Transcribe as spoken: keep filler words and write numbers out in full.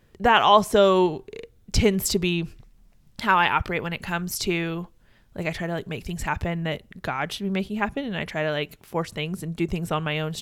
that also tends to be how I operate when it comes to, like, I try to like make things happen that God should be making happen. And I try to like force things and do things on my own